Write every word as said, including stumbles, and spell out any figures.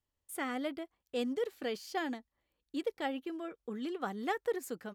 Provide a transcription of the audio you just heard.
Salad എന്തൊരു fresh ആണ്; ഇത് കഴിക്കുമ്പോൾ ഉള്ളിൽ വല്ലാത്തൊരു സുഖം.